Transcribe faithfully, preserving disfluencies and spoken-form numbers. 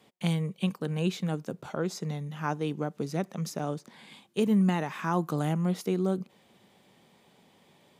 and inclination of the person and how they represent themselves, it didn't matter how glamorous they look.